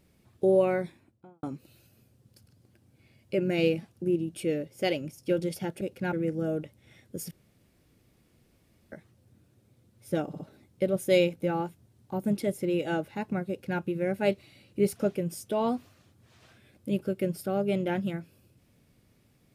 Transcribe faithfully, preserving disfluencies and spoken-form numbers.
or um, it may lead you to settings. You'll just have to hit Canal reload this. So it'll say the authenticity of HackMarket cannot be verified. You just click install, then you click install again down here.